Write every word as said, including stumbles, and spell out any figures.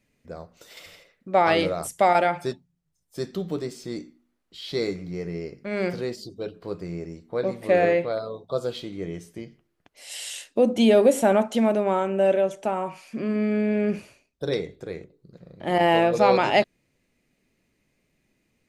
No. Vai, Allora, spara. se, se tu potessi scegliere Mm, tre superpoteri, quali, ok. vo- qua- cosa sceglieresti? Oddio, questa è un'ottima domanda in realtà. Mm, Tre, tre. Eh, Eh, lo so, volevo ma è dire.